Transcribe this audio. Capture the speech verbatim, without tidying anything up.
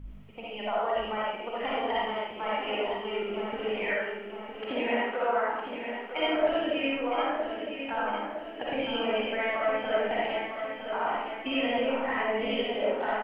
thinking about what you might, what kind of event might be able to do here. Can you kind of go over? And for those of you who are um, officially grandfathered, so that uh, even if you don't have an initiative,